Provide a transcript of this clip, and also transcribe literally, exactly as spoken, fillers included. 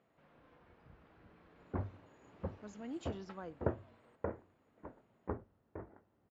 позвони через вайбер